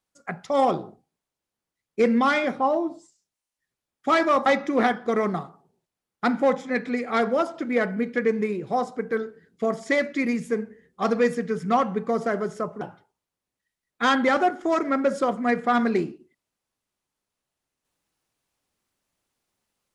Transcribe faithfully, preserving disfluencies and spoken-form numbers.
at all. In my house, five of I too had corona. Unfortunately, I was to be admitted in the hospital for safety reason. Otherwise, it is not because I was suffering. And the other four members of my family